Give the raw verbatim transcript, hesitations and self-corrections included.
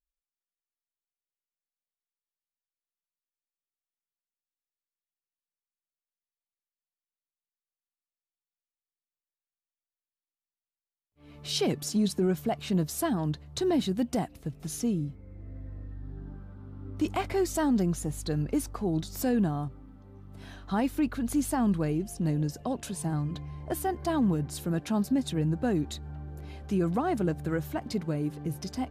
Ships use the reflection of sound to measure the depth of the sea. The echo sounding system is called sonar. High-frequency sound waves, known as ultrasound, are sent downwards from a transmitter in the boat. The arrival of the reflected wave is detected.